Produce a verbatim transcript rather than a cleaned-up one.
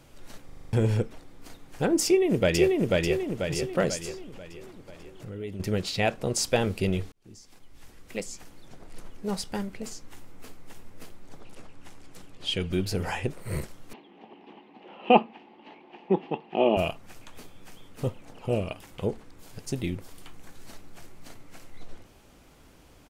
I haven't seen anybody yet. Seen anybody yet. Anybody yet. Surprised. Am I reading too much chat? Don't spam, can you? Please. Please. No spam, please. Show boobs are right. Oh, that's a dude.